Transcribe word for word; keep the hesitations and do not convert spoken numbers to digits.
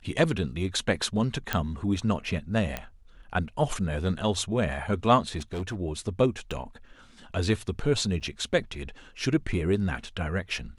He evidently expects one to come who is not yet there, and oftener than elsewhere her glances go towards the boat dock, as if the personage expected should appear in that direction.